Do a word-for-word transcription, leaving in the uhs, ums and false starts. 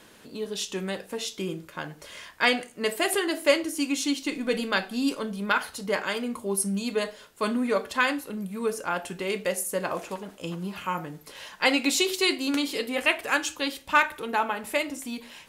ihre Stimme verstehen kann. Eine fesselnde Fantasy-Geschichte über die Magie und die Macht der einen großen Liebe von New York Times und U S A Today Bestseller-Autorin Amy Harmon. Eine Geschichte, die mich direkt anspricht, packt und da mein Fantasy